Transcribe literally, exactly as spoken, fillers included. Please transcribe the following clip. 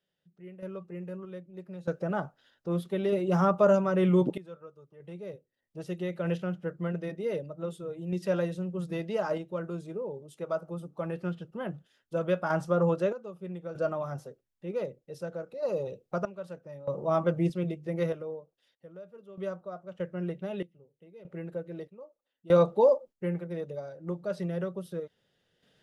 Print hello print hello लिख नहीं सकते ना, तो उसके लिए यहाँ पर हमारी लूप की जरूरत होती है। ठीक है, जैसे कि कंडीशनल स्टेटमेंट दे दिए, मतलब इनिशियलाइजेशन कुछ दे दिया आई इक्वल टू जीरो, उसके बाद कुछ कंडीशनल स्टेटमेंट, जब ये पांच बार हो जाएगा तो फिर निकल जाना वहां से। ठीक है, ऐसा करके खत्म कर सकते हैं। वहां पे बीच में लिख देंगे हेलो हेलो, या फिर जो भी आपको आपका स्टेटमेंट लिखना है लिख लो। ठीक है, प्रिंट करके लिख लो, ये आपको प्रिंट करके दे देगा। लूप का सिनेरियो कुछ